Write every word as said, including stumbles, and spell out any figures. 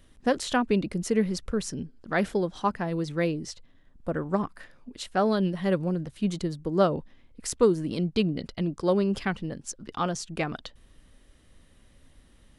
Without stopping to consider his person, the rifle of Hawkeye was raised, but a rock, which fell on the head of one of the fugitives below, exposed the indignant and glowing countenance of the honest Gamut.